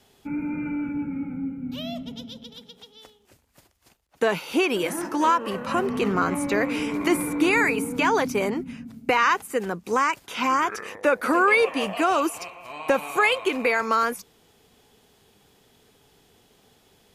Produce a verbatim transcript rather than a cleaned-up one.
The hideous, gloppy pumpkin monster, the scary skeleton, bats and the black cat, the creepy ghost, the Frankenbear monster.